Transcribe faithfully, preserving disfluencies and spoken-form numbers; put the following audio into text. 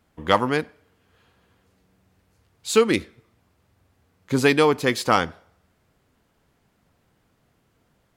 government, sue me. Because they know it takes time.